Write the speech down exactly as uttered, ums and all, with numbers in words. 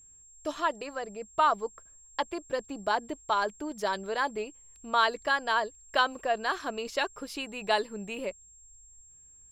ਤੁਹਾਡੇ ਵਰਗੇ ਭਾਵੁਕ ਅਤੇ ਪ੍ਰਤੀਬੱਧ ਪਾਲਤੂ ਜਾਨਵਰਾਂ ਦੇ ਮਾਲਕਾਂ ਨਾਲ ਕੰਮ ਕਰਨਾ ਹਮੇਸ਼ਾ ਖੁਸ਼ੀ ਦੀ ਗੱਲ ਹੁੰਦੀ ਹੈ।